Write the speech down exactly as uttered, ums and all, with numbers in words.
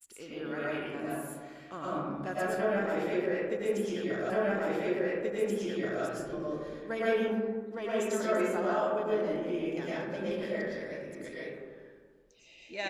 You're right. That's um, that's, that's one of my favorite things to hear. One of my favorite things to hear about people writing writing stories about women and being yeah, the main character. I think it's great. Yeah,